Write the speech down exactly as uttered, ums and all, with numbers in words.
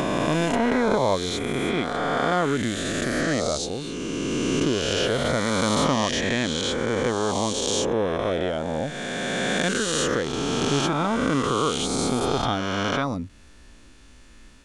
Helen.